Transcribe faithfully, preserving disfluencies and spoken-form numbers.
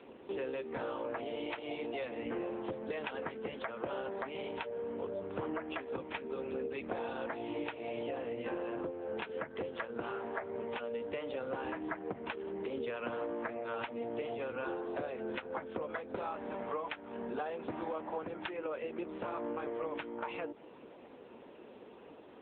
Till it down in, yeah, yeah. Let her take your rossi. She's open to me, the carry, yeah, yeah. Danger life, honey, danger life. Dangerous, honey, dangerous. Hey, I'm from a castle, bro. Lying to a corner pillow, a bit soft, my bro. I had